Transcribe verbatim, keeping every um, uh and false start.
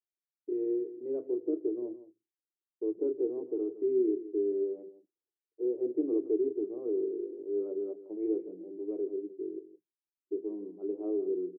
Eh, mira, por suerte no, por suerte no, pero sí, este, eh, entiendo lo que dices, ¿no? De, de, la- de las comidas en, en lugares ahí que, que son alejados del,